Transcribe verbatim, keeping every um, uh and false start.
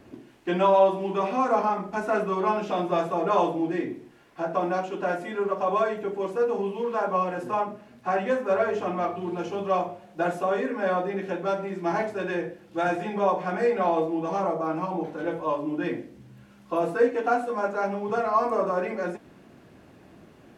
که ناآزموده ها را هم پس از دوران شانزده ساله آزموده اید. حتی نقش و تأثیر رقبایی که فرصت و حضور در بهارستان هرگز برایشان مقدور نشد را در سایر میادین خدمت نیز محک زده و از این باب همه ناآزموده ها را به انها مختلف آزموده ایم. خواسته ای که قصد مطرح نمودن آن را داریم از